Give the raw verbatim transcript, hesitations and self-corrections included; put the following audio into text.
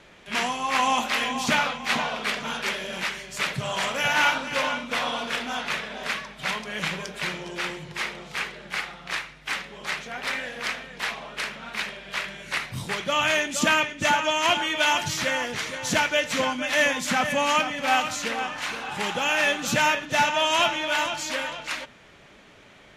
ماه امشب مال منه، ستاره هم دنبال منه، تا مهر تو خدا امشب دوا میبخشه، شب جمعه شفا میبخشه، خدا امشب دوا میبخشه.